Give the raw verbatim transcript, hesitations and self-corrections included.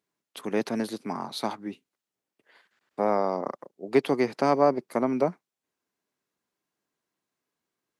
ولقيتها نزلت مع صاحبي. ف... وجيت واجهتها بقى بالكلام ده.